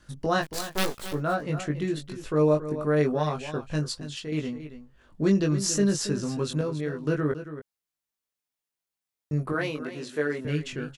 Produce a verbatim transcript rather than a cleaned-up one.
Black strokes were not introduced to throw up the gray wash or pencil shading. Wyndham's cynicism was no mere literary, ingrained in his very nature.